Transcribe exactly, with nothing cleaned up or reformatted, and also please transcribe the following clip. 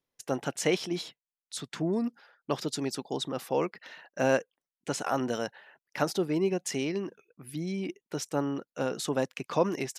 dann tatsächlich zu tun, noch dazu mit so großem Erfolg, äh, das andere. Kannst du weniger erzählen, wie das dann äh, so weit gekommen ist,